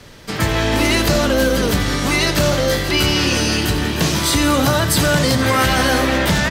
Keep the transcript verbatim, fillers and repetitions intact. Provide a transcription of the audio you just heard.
We're gonna, we're gonna be two hearts running wild.